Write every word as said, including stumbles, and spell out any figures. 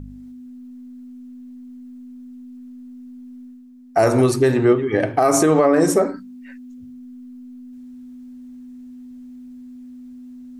As músicas de meu viver. Alceu Valença?